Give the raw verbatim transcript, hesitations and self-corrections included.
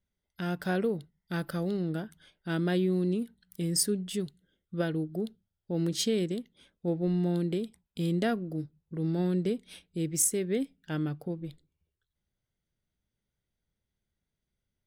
akalo, akawunga, amayuuni, ensujju, balugu, omuceere, obummonde, endaggu, lumonde, ebisebe, amakobe.